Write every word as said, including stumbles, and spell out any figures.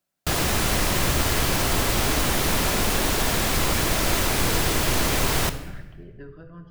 de revendication.